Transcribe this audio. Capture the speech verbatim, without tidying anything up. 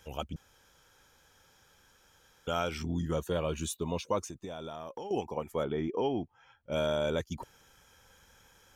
rapide. L'âge où il va faire justement, je crois que c'était à la O, encore une fois, à l'A O, euh, là qui